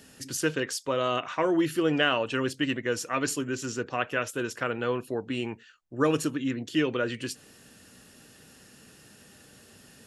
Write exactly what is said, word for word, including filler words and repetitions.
specifics, but uh, how are we feeling now, generally speaking? Because obviously this is a podcast that is kind of known for being relatively even keel, but as you just